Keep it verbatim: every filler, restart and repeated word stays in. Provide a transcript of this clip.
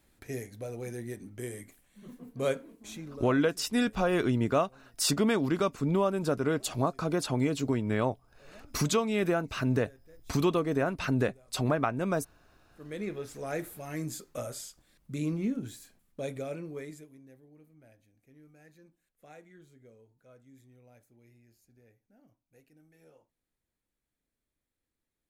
pigs. By the way, they're getting big. But she loves... 원래 친일파의 의미가 지금의 우리가 분노하는 자들을 정확하게 정의해주고 있네요. 부정의에 대한 반대, 부도덕에 대한 반대, 정말 맞는 말씀. For many of us, life finds us being used by God in ways that we never would have imagined. Can you imagine five years ago God using your life the way He is today? No, making a meal.